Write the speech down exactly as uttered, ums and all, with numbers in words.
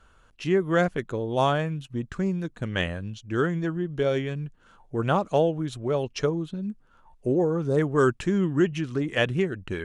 Geographical lines between the commands during the rebellion were not always well chosen, or they were too rigidly adhered to.